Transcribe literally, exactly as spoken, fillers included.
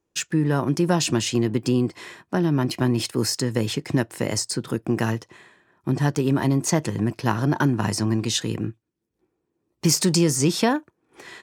Spüler und die Waschmaschine bedient, weil er manchmal nicht wusste, welche Knöpfe es zu drücken galt, und hatte ihm einen Zettel mit klaren Anweisungen geschrieben. »Bist du dir sicher?«